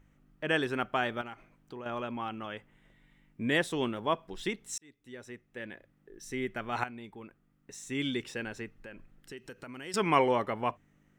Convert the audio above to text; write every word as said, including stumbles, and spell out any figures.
edellisenä päivänä tulee olemaan noi Nesun vappusitsit ja sitten siitä vähän niin kuin silliksenä sitten, sitten tämmönen isomman luokan vappu.